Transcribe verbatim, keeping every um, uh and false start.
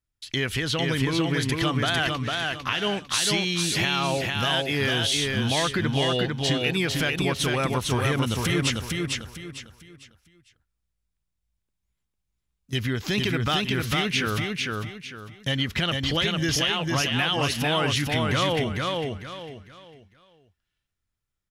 If his only if his move, only is, to move is to come back, I don't, I don't see, see how, how that is, that is marketable, marketable to any effect, to any whatsoever, effect whatsoever for him in the future. In the future. If you're thinking, if you're about, thinking your about future, your future, future, and you've kind of and played, kind of this, played out this out right now, right as far now, as you can go, go, go, go, go.